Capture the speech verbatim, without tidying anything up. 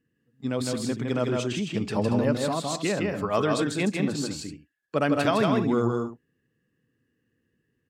you know, significant other's cheek and tell them they have soft skin. For others, it's intimacy. But I'm telling you, we're